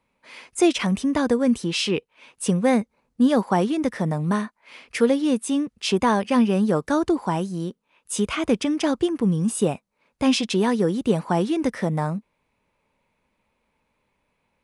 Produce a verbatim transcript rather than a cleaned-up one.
最常听到的问题是，请问你有怀孕的可能吗？除了月经迟到让人有高度怀疑，其他的征兆并不明显，但是只要有一点怀孕的可能，